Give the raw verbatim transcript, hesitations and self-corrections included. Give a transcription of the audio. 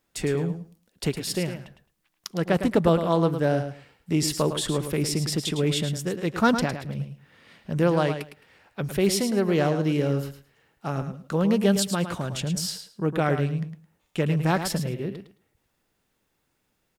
to take a stand. Like I think about all of the these folks who are facing situations that they contact me, and they're like, I'm facing the reality of um, going against my conscience regarding getting vaccinated,